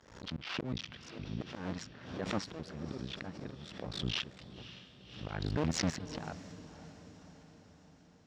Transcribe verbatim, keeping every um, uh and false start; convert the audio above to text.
funções militares e afastou os servidores de carreira dos postos de chefia. Vários deles se licenciaram.